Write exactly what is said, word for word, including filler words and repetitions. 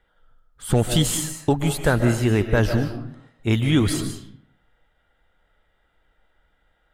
Son fils Augustin-Désiré Pajou est lui aussi.